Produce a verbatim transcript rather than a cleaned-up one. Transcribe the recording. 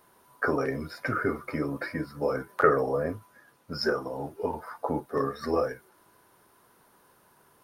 Claims to have killed his wife Caroline, the love of Cooper's life.